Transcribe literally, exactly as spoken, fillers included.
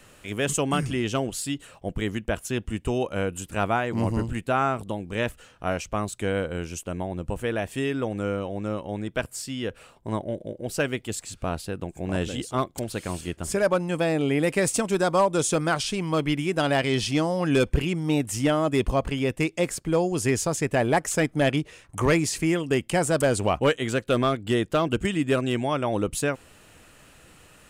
arrivait sûrement que les gens aussi ont prévu de partir plus tôt euh, du travail ou mm-hmm. un peu plus tard. Donc, bref, euh, je pense que, euh, justement, on n'a pas fait la file. On a, on a, on est parti. On, a, on, on savait qu'est-ce qui se passait. Donc, on ah, agit en conséquence, Gaétan. C'est la bonne nouvelle. Et la question tout d'abord de ce marché immobilier dans la région. Le prix médian des propriétés explose. Et ça, c'est à Lac-Sainte-Marie, Gracefield et Casabazois. Oui, exactement, Gaétan. Depuis les derniers mois, là, on l'observe.